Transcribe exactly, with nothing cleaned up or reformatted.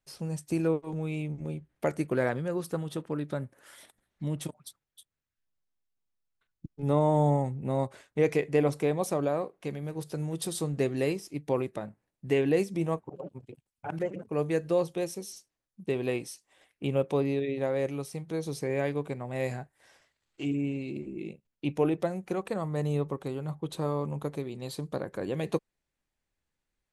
Es un estilo muy, muy particular. A mí me gusta mucho Polo y Pan. Mucho, mucho. No, no. Mira que de los que hemos hablado, que a mí me gustan mucho son The Blaze y Polo y Pan. The Blaze vino a Colombia. Han venido a Colombia dos veces The Blaze y no he podido ir a verlo. Siempre sucede algo que no me deja. Y, y Polo y Pan creo que no han venido porque yo no he escuchado nunca que viniesen para acá. Ya me tocó.